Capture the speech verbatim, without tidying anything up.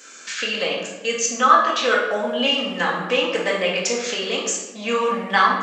Feelings. It's not that you're only numbing the negative feelings, you numb